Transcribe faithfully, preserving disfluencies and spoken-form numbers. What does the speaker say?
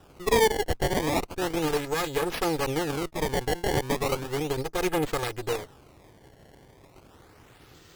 ನಡೆಯುವ ಯಂಗ್ಸಂಗ್ ಅನ್ನು ಇನ್ನೂರ ಒಂಬತ್ತರಲ್ಲಿ ಒಂದೆಂದು ಪರಿಗಣಿಸಲಾಗಿದೆ.